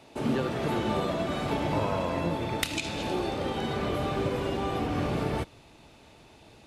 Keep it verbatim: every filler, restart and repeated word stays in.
인자가 직접 오는 거야. 아.